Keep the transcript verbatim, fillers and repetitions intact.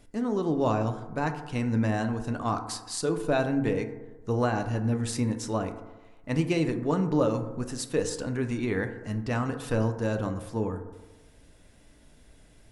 In a little while, back came the man with an ox so fat and big, the lad had never seen its like, and he gave it one blow with his fist under the ear, and down it fell dead on the floor.